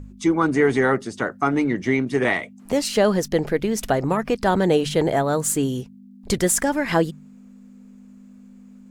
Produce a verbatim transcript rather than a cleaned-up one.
two one zero zero to start funding your dream today. This show has been produced by Market Domination, L L C. To discover how you